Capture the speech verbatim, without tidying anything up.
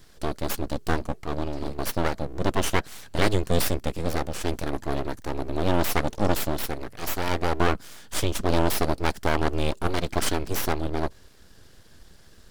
tehát azt mondta, hogy tankokkal valóban használtak Budapestre, de legyünk őszinték, igazából senki nem akarja megtámadni Magyarországot, Oroszországnak esze ágából sincs Magyarországot megtámadni, Amerika sem hiszem, hogy meg